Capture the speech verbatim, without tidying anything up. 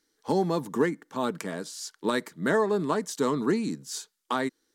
home of great podcasts like Marilyn Lightstone Reads, I